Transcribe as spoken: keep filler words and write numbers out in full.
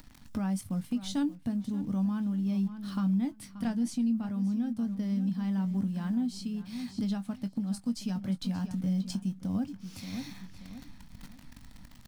Prize for Fiction pentru romanul ei Hamnet, tradus și în limba română, tot de Mihaela Buruiană și deja foarte cunoscut și apreciat de cititori.